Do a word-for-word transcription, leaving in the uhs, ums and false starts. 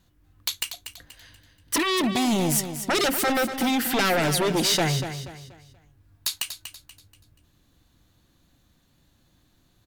Three bees wey dey follow three flowers wey dey shine.